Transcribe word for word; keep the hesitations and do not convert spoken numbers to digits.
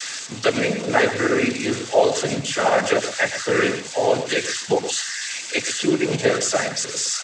The main library is also in charge of acquiring all textbooks, excluding health sciences.